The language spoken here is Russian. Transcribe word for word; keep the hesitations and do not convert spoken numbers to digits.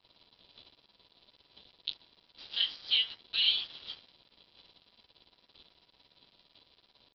Сосед бейст.